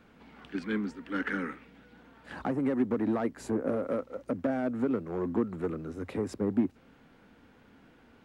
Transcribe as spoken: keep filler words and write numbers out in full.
His name is the Black Arrow. I think everybody likes a, a, a bad villain or a good villain, as the case may be.